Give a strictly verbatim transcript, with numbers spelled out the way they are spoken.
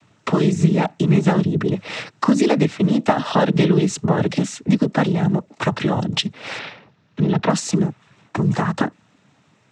Poesia inesauribile, così l'ha definita Jorge Luis Borges, di cui parliamo proprio oggi. Nella prossima puntata